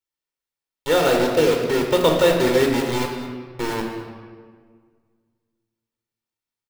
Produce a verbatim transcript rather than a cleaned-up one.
Yeah, like you take a pill. So sometimes they very busy to